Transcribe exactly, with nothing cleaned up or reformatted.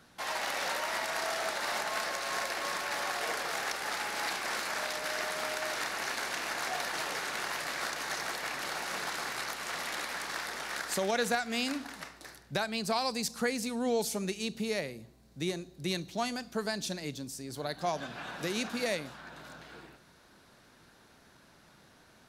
So what does that mean? That means all of these crazy rules from the E P A, the, the Employment Prevention Agency is what I call them, the E P A.